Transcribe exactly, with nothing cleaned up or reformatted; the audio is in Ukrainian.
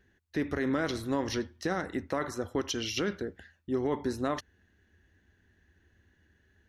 Ти приймеш знов життя і так захочеш жити, його пізнавши